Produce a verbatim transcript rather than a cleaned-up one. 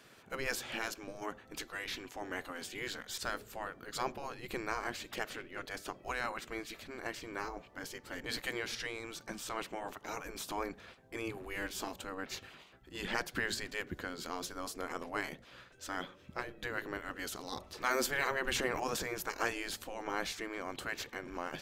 O B S has more integration for macOS users. So for example, you can now actually capture your desktop audio, which means you can actually now basically play music in your streams and so much more without installing any weird software, which you had to previously do because obviously there was no other way. So I do recommend O B S a lot. Now in this video I'm going to be showing all the settings that I use for my streaming on Twitch and my